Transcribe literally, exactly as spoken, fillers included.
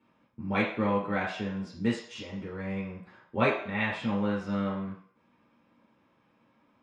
Microaggressions, misgendering, white nationalism.